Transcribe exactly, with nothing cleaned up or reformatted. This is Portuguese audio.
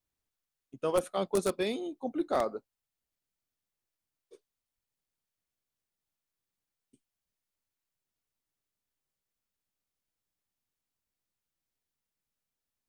Então vai ficar uma coisa bem complicada.